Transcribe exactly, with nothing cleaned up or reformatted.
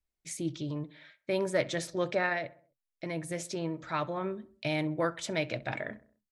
seeking, things that just look at an existing problem and work to make it better.